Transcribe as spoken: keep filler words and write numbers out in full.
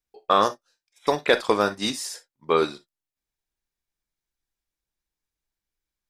un cent quatre-vingt-dix Boz